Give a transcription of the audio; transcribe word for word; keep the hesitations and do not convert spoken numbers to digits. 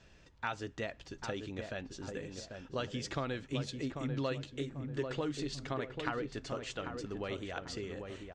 as adept at taking offence as this. Like he's kind of, he's, like, he's kind of, like, it, the closest kind of character touchstone to the way he acts here